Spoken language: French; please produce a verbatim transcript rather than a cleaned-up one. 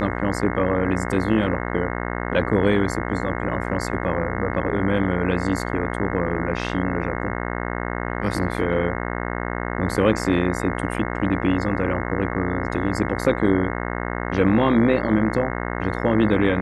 influencés par euh, les États-Unis, alors que la Corée, eux, c'est plus influencé par, euh, bah, par eux-mêmes, euh, l'Asie, ce qui est autour, euh, la Chine, le Japon. Ah, donc, euh, donc c'est vrai que c'est, c'est tout de suite plus dépaysant d'aller en Corée qu'aux États-Unis. C'est pour ça que j'aime moins, mais en même temps, j'ai trop envie d'aller à